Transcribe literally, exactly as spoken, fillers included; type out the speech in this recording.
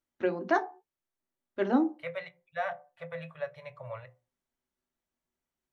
¿Pregunta? ¿Perdón? ¿Qué película qué película tiene como le